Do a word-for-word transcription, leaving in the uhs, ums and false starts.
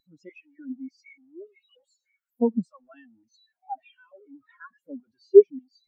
conversation here in D C really helps focus a lens on how impactful the decisions